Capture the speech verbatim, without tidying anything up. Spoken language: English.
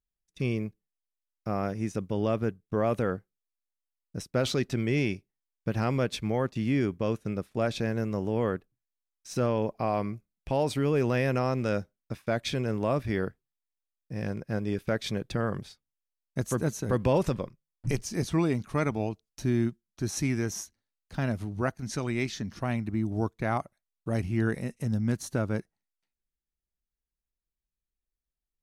Uh, he's a beloved brother, especially to me, but how much more to you, both in the flesh and in the Lord. So um, Paul's really laying on the affection and love here, and and the affectionate terms that's, for, that's a, for both of them. It's it's really incredible to to see this kind of reconciliation trying to be worked out right here in, in the midst of it.